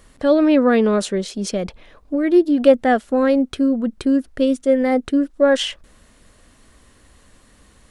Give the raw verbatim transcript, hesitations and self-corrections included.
"Tell me, Rhinoceros," he said, "where did you get that fine tube with toothpaste and that toothbrush?"